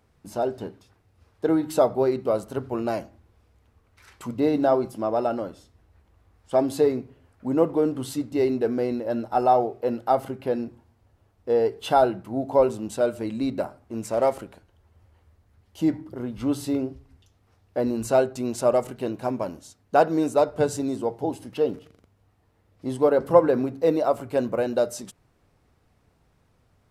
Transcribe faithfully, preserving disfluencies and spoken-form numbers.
insulted. Three weeks ago it was triple nine. Today now it's Mabala noise. So I'm saying we're not going to sit here in the main and allow an African uh, child who calls himself a leader in South Africa keep reducing and insulting South African companies. That means that person is opposed to change. He's got a problem with any African brand that seeks